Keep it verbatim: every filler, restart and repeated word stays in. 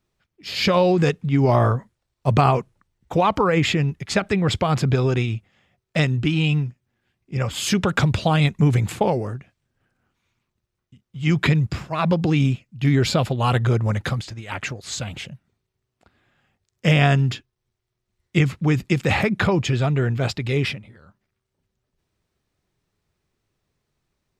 show that you are about cooperation, accepting responsibility, and being, you know, super compliant moving forward, you can probably do yourself a lot of good when it comes to the actual sanction. And if with if the head coach is under investigation here,